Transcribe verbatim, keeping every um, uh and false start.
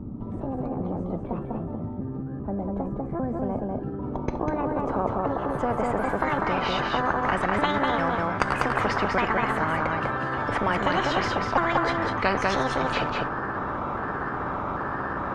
And then just drizzle it all over the top. Serve this as a side dish, as a main meal, some frosted bread on the side. It's my delicious orange goat cheese.